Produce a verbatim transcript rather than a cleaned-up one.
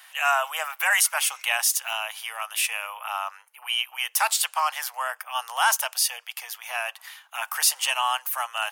Uh, we have a very special guest uh, here on the show. Um, we we had touched upon his work on the last episode because we had uh, Chris and Jen on from uh,